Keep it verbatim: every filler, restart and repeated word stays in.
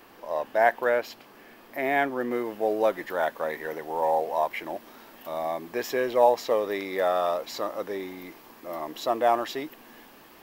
uh, backrest and removable luggage rack right here that were all optional. Um, this is also the uh, sun, the um, Sundowner seat.